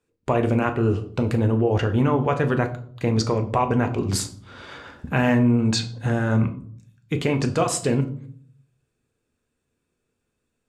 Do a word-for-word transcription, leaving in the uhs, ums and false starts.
bite of an apple dunking in a water, you know, whatever that game is called, bobbing apples. And um, it came to Dustin,